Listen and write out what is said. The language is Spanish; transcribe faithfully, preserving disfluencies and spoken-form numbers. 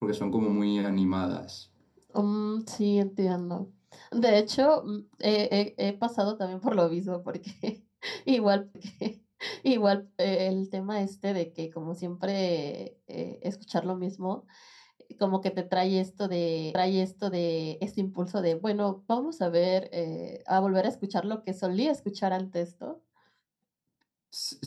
porque son como muy animadas. Mm, sí, entiendo. De hecho, mm, he, he- he pasado también por lo mismo, porque igual, porque igual eh, el tema este de que como siempre eh, escuchar lo mismo, como que te trae esto de, trae esto de, este impulso de, bueno, vamos a ver, eh, a volver a escuchar lo que solía escuchar antes, ¿no? S-